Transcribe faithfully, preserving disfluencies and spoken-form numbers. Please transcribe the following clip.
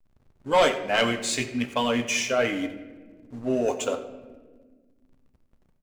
Right now it signified shade, water.